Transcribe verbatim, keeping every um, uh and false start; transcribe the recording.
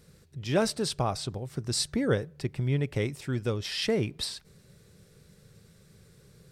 just as possible for the Spirit to communicate through those shapes